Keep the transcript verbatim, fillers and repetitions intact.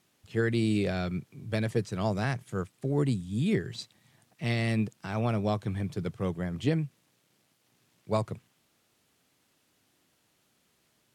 security um, benefits and all that for forty years. And I want to welcome him to the program. Jim, welcome.